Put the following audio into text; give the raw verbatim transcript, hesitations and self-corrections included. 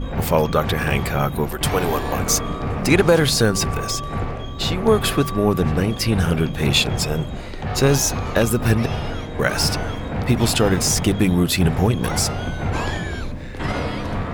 We'll follow Doctor Hancock over twenty-one months to get a better sense of this. She works with more than nineteen hundred patients and says as the pandemic progressed, people started skipping routine appointments.